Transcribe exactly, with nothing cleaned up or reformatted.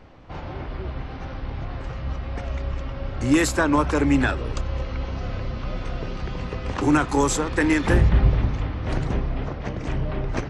Y esta no ha terminado. ¿Una cosa, teniente?